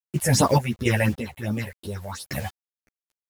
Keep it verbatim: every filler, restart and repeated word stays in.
itsensä ovipielen tehtyä merkkiä vasten.